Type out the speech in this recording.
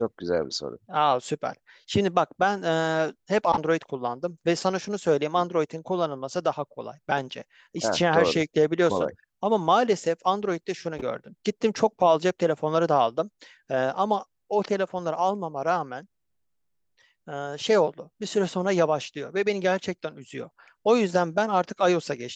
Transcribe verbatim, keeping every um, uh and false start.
Çok güzel bir soru. Aa, süper. Şimdi bak ben e, hep Android kullandım ve sana şunu söyleyeyim, Android'in kullanılması daha kolay bence. Evet, İçine her şeyi doğru. ekleyebiliyorsun. Kolay. Ama maalesef Android'de şunu gördüm. Gittim çok pahalı cep telefonları da aldım. E, ama o telefonları almama rağmen e, şey oldu. Bir süre sonra yavaşlıyor ve beni gerçekten üzüyor. O yüzden ben artık iOS'a geçtim.